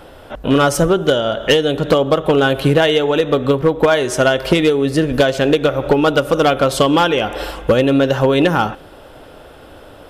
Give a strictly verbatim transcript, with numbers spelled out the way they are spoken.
munaasabada ciidanka tababarka Laankiira ayaa waliba gobro ku ay saraakiil wasiirka gaashaandhigga xukuumadda federaalka Soomaaliya wayna madaxweynaha